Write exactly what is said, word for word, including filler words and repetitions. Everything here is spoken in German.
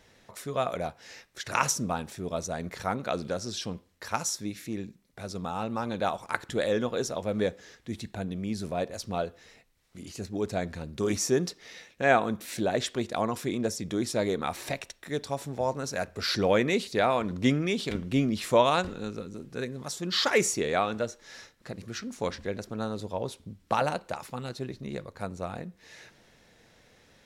Lokführer oder Straßenbahnführer seien krank. Also das ist schon krass, wie viel Personalmangel da auch aktuell noch ist, auch wenn wir durch die Pandemie soweit erstmal, wie ich das beurteilen kann, durch sind. Naja, und vielleicht spricht auch noch für ihn, dass die Durchsage im Affekt getroffen worden ist. Er hat beschleunigt, ja, und ging nicht und ging nicht voran. Also, da denkt man, was für ein Scheiß hier, ja, und das kann ich mir schon vorstellen, dass man dann so rausballert. Darf man natürlich nicht, aber kann sein.